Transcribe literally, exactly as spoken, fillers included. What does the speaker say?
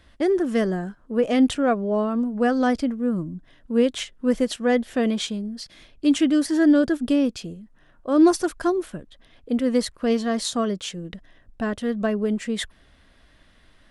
In the villa, we enter a warm, well-lighted room, which, with its red furnishings, introduces a note of gaiety, almost of comfort, into this quasi-solitude, battered by wintry...